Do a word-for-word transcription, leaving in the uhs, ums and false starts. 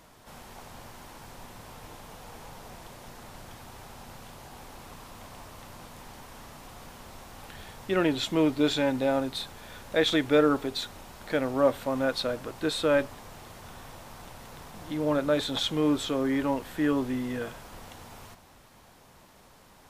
You don't need to smooth this end down. It's actually better if it's kind of rough on that side, but this side you want it nice and smooth so you don't feel the uh,